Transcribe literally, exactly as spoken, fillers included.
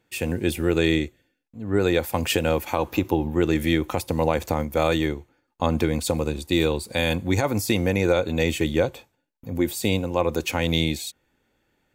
is really, really a function of how people really view customer lifetime value on doing some of those deals. And we haven't seen many of that in Asia yet. And we've seen a lot of the Chinese